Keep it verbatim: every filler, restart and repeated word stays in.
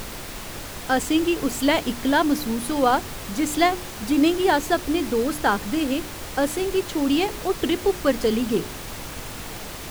असें गी उसलै इक्कला मसूस होआ जिसलै जि'नें गी अस अपने दोस्त आखदे हे असें गी छोड़ियै ओह् ट्रिप उप्पर चली गे।